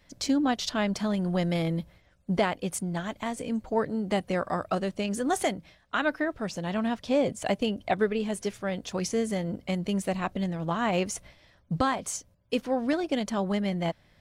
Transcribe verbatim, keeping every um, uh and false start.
too much time telling women that it's not as important, that there are other things. And listen, I'm a career person. I don't have kids. I think everybody has different choices and, and things that happen in their lives. But if we're really going to tell women that